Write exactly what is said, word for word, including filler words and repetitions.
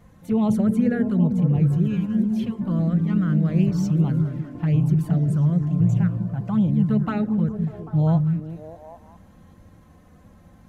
照我所知咧，到目前為止已經超過一萬位市民係接受咗檢測。嗱，當然亦都包括我。